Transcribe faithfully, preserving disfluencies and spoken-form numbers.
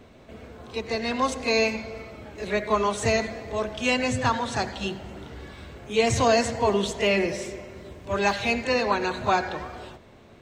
que tenemos que reconocer por quién estamos aquí. Y eso es por ustedes, por la gente de Guanajuato.